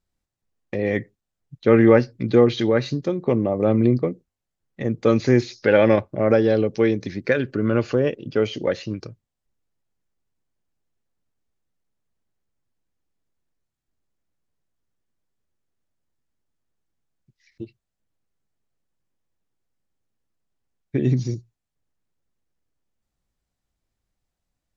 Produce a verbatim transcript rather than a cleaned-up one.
eh, George, Wash- George Washington con Abraham Lincoln. Entonces, pero no, ahora ya lo puedo identificar. El primero fue George Washington. Sí, sí.